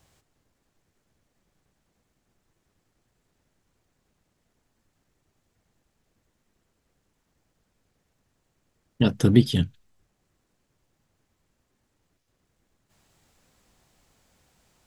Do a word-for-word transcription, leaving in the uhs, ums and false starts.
Ya tabii ki.